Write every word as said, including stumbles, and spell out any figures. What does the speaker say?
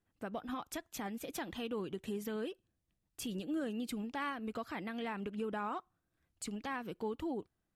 và bọn họ chắc chắn sẽ chẳng thay đổi được thế giới. Chỉ những người như chúng ta mới có khả năng làm được điều đó. Chúng ta phải cố thủ